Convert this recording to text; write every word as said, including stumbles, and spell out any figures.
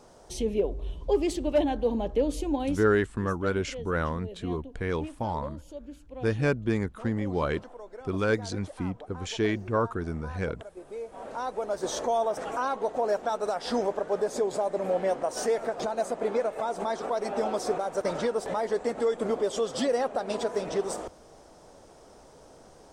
Civil. O vice-governador Matheus Simões vary from a reddish-brown to a pale fawn, the head being a creamy white, the legs and feet of a shade darker than the head. Água nas escolas, água coletada da chuva para poder ser usada no momento da seca. Já nessa primeira fase, mais de quarenta e uma cidades atendidas, mais de oitenta e oito mil pessoas diretamente atendidas.